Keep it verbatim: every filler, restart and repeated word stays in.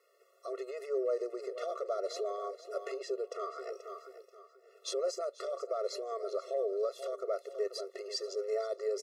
I want to give you a way that we can talk about Islam a piece at a time. So let's not talk about Islam as a whole. Let's talk about the bits and pieces and the ideas